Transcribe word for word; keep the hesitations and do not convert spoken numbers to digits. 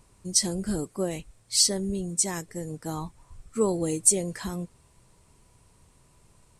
名诚可贵，生命价更高。若为健康